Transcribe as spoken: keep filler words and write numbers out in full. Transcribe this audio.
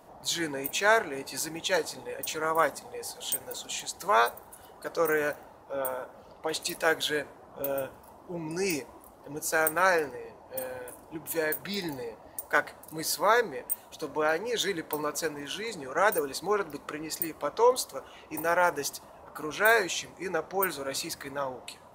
Джина и Чарли, эти замечательные, очаровательные совершенно существа, которые э, почти так же э, умны, эмоциональные, э, любвеобильные, как мы с вами, чтобы они жили полноценной жизнью, радовались, может быть, принесли потомство и на радость окружающим, и на пользу российской науке.